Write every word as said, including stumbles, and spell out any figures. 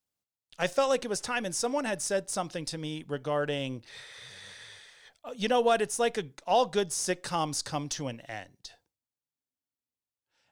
I felt like it was time. And someone had said something to me regarding, you know what? It's like a, all good sitcoms come to an end.